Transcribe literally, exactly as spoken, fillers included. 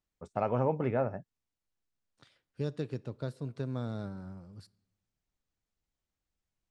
Pues está la cosa complicada, ¿eh? Fíjate que tocaste un tema